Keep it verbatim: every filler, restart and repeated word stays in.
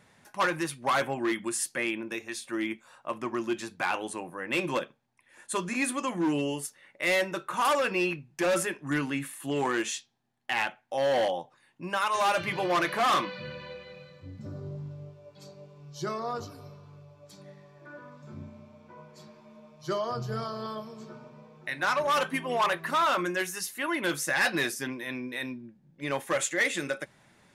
Part of this rivalry with Spain and the history of the religious battles over in England. So these were the rules, and the colony doesn't really flourish at all. Not a lot of people want to come. Georgia, Georgia. And not a lot of people want to come, and there's this feeling of sadness and, and, and you know, frustration that the